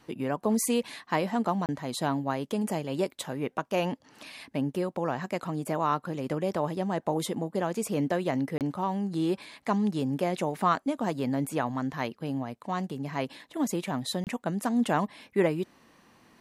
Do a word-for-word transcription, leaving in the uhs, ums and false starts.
娛樂公司喺香港問題上為經濟利益取悅北京。名叫布萊克嘅抗議者話，佢嚟到呢度係因為暴雪冇幾耐之前對人權抗議禁言嘅做法，呢個係言論自由問題。佢認為關鍵嘅係中國市場迅速咁增長，越嚟越